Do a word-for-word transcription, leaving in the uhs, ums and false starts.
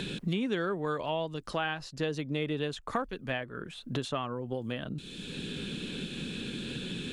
Neither were all the class designated as carpetbaggers dishonorable men.